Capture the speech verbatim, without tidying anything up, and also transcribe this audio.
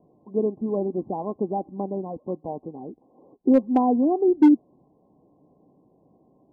we'll get into later this hour because that's Monday Night Football tonight. If Miami beats